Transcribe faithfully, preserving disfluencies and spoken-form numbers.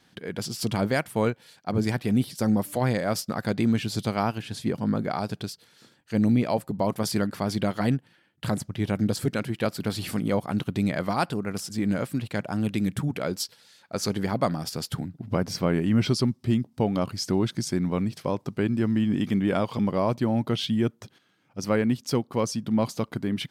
Das ist total wertvoll, aber sie hat ja nicht, sagen wir mal, vorher erst ein akademisches, literarisches, wie auch immer geartetes Renommee aufgebaut, was sie dann quasi da rein transportiert hat. Und das führt natürlich dazu, dass ich von ihr auch andere Dinge erwarte oder dass sie in der Öffentlichkeit andere Dinge tut, als, als Leute wie Habermas das tun. Wobei, das war ja immer schon so ein Ping-Pong, auch historisch gesehen. War nicht Walter Benjamin irgendwie auch am Radio engagiert? Also war ja nicht so quasi, du machst akademische